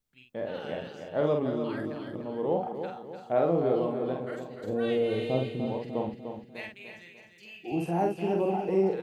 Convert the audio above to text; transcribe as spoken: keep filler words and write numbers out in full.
يعني أغلب ال لمّا باروح أغلبه بيبقى ملاح آآ فرش مُقطّم. وساعات كده باروح إيه